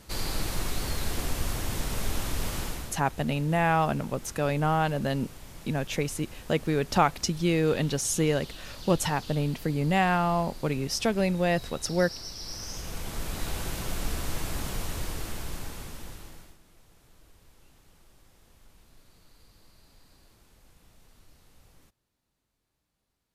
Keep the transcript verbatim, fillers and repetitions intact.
what's happening now and what's going on. And then, you know, Tracy, like we would talk to you and just see like what's happening for you now. What are you struggling with? What's work?